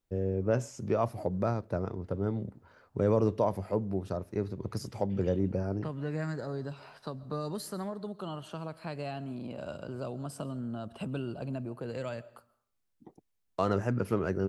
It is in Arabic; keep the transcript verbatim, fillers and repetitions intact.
بس بيقع في حبها تمام وتمام، وهي برضه بتقع في حب ومش عارف ايه، بتبقى قصة حب غريبة يعني. طب ده جامد قوي ده. طب بص انا برضه ممكن ارشح لك حاجه يعني، آه، لو مثلا بتحب الاجنبي وكده، ايه رايك؟ انا بحب افلام الاجنبي